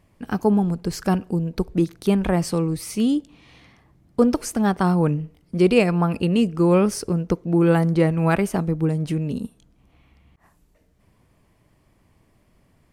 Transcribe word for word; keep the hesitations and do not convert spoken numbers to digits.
Aku memutuskan untuk bikin resolusi untuk setengah tahun. Jadi emang ini goals untuk bulan Januari sampai bulan Juni.